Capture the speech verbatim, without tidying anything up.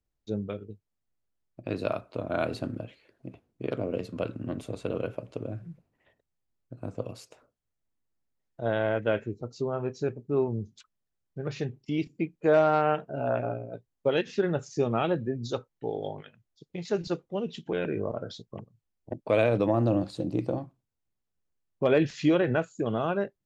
Rosenberg. Esatto, è Heisenberg. Io l'avrei sbagliato, non so se l'avrei fatto bene. Era tosta. Eh, dai, ti faccio una invece proprio meno scientifica. Eh, qual è il fiore nazionale del Giappone? Se pensi al Giappone ci puoi arrivare, secondo me. Qual è la domanda? Non ho sentito? Qual è il fiore nazionale